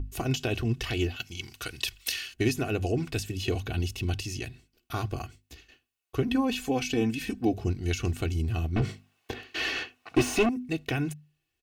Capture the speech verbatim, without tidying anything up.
Veranstaltungen teilnehmen könnt. Wir wissen alle warum, das will ich hier auch gar nicht thematisieren. Aber könnt ihr euch vorstellen, wie viele Urkunden wir schon verliehen haben? Es sind eine ganze